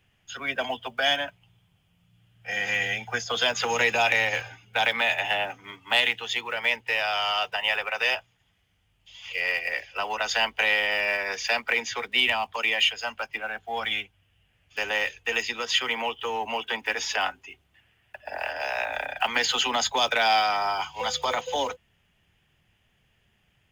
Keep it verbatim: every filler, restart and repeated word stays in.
fruita molto bene, e in questo senso vorrei dare, dare me, eh, merito sicuramente a Daniele Pratè, che lavora sempre, sempre in sordina, ma poi riesce sempre a tirare fuori delle, delle situazioni molto, molto interessanti. Eh, ha messo su una squadra, una squadra forte,